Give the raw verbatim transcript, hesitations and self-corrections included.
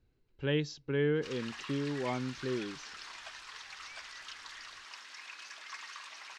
Place blue in queue one please.